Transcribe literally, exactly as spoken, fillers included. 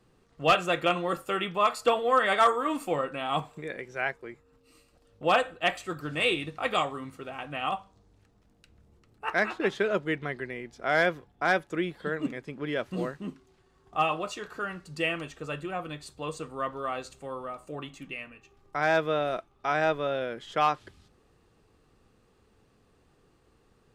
What? Is that gun worth thirty bucks? Don't worry, I got room for it now. Yeah, exactly. What? Extra grenade? I got room for that now. Actually, I should upgrade my grenades. I have I have three currently, I think. What do you have, four? uh, what's your current damage? Because I do have an explosive rubberized for uh, forty-two damage. I have a I have a shock.